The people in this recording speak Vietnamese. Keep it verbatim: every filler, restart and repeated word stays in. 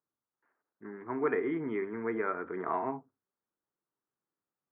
Ừm, hông có để ý nhiều nhưng bây giờ tụi nhỏ